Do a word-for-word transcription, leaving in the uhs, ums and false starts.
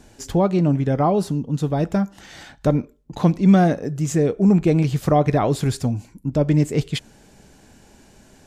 ins Tor gehen und wieder raus und, und so weiter, dann kommt immer diese unumgängliche Frage der Ausrüstung. Und da bin ich jetzt echt gespannt.